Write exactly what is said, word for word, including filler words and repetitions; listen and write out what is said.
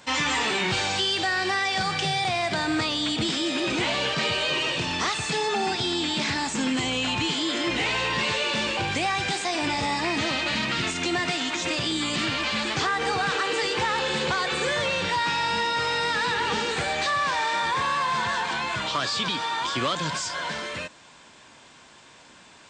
走り際立つ。